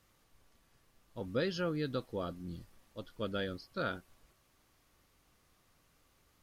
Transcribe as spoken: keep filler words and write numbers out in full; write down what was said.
"Obejrzał je dokładnie, odkładając te."